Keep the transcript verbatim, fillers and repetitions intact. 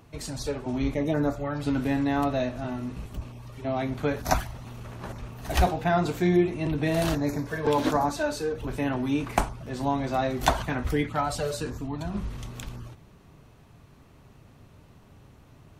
weeks instead of a week. I got enough worms in the bin now that um, you know, I can put a couple pounds of food in the bin and they can pretty well process it within a week, as long as I kind of pre-process it for them.